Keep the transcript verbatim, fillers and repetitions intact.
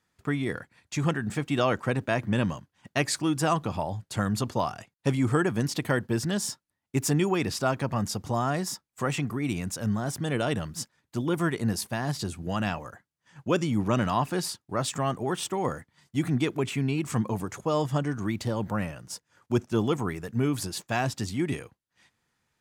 per year. two hundred fifty dollars credit back minimum. Excludes alcohol. Terms apply. Have you heard of Instacart Business? It's a new way to stock up on supplies, fresh ingredients, and last-minute items delivered in as fast as one hour. Whether you run an office, restaurant, or store, you can get what you need from over twelve hundred retail brands with delivery that moves as fast as you do.